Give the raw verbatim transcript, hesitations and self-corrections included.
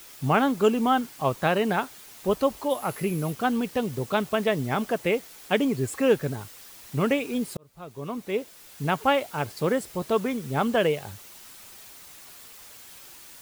ᱢᱟᱲᱟᱝ ᱜᱟᱹᱞᱤᱢᱟᱱ ᱟᱣᱛᱟ ᱨᱮᱱᱟᱜ ᱯᱚᱛᱚᱵ ᱠᱚ ᱟᱹᱠᱷᱨᱤᱧ ᱱᱚᱝᱠᱟᱱ ᱢᱤᱫᱴᱟᱝ ᱫᱳᱠᱟᱱ ᱯᱟᱸᱡᱟ ᱧᱟᱢ ᱠᱟᱛᱮ ᱟᱹᱰᱤᱧ ᱨᱟᱹᱥᱠᱟᱹ ᱟᱠᱟᱱᱟ ᱾ ᱱᱚᱸᱰᱮ ᱤᱧ ᱥᱚᱨᱯᱷᱟ ᱜᱚᱱᱚᱝ ᱛᱮ ᱱᱟᱯᱟᱭ ᱟᱨ ᱥᱚᱨᱮᱥ ᱯᱚᱛᱚᱵ ᱤᱧ ᱧᱟᱢ ᱫᱟᱲᱮᱭᱟᱜᱼᱟ ᱾